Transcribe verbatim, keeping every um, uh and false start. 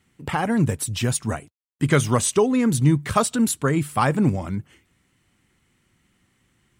pattern that's just right. Because Rust-Oleum's new Custom Spray five in one